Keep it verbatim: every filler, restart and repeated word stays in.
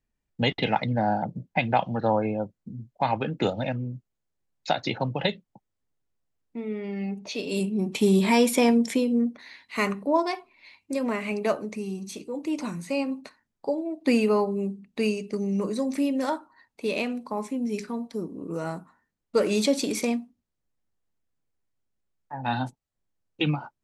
mấy thể loại như là hành động rồi ờ, khoa học viễn tưởng ấy, em sợ chị không có thích. Ừm, chị thì hay xem phim Hàn Quốc ấy, nhưng mà hành động thì chị cũng thi thoảng xem, cũng tùy vào tùy từng nội dung phim nữa. Thì em có phim gì không, thử ờ, gợi ý cho chị xem. À, phim